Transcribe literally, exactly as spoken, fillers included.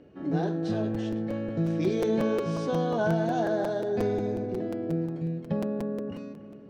Not touched, feels so alive.